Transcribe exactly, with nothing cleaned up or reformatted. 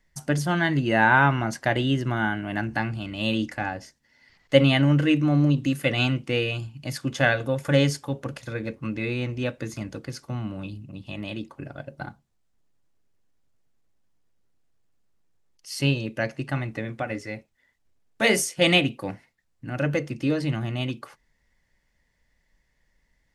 personalidad, más carisma, no eran tan genéricas, tenían un ritmo muy diferente, escuchar algo fresco, porque el reggaetón de hoy en día pues siento que es como muy, muy genérico, la verdad. Sí, prácticamente me parece, pues genérico, no repetitivo, sino genérico.